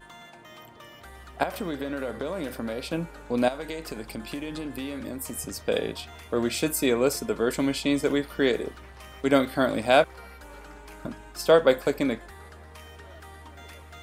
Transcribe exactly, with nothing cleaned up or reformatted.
After we've entered our billing information, we'll navigate to the Compute Engine V M Instances page, where we should see a list of the virtual machines that we've created. We don't currently have. Start by clicking the